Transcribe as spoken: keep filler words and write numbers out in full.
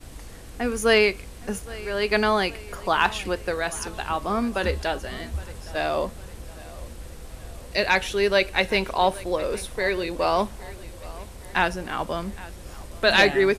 I was like, is it really gonna like clash with the rest of the album? But it doesn't. So it actually, like, I think all flows fairly well as an album. But yeah. I agree with